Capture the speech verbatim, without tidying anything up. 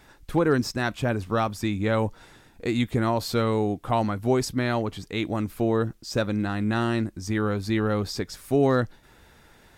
Twitter and Snapchat is Rob Z Yo. You can also call my voicemail, which is eight one four, seven nine nine, zero zero six four.